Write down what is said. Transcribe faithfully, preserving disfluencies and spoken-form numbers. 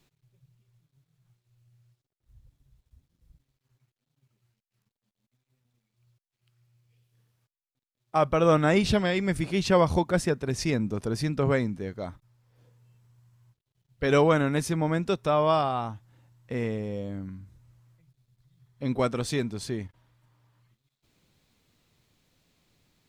Ah, perdón, ahí ya me, ahí me fijé y ya bajó casi a trescientos, trescientos veinte acá. Pero bueno, en ese momento estaba eh, en cuatrocientos, sí.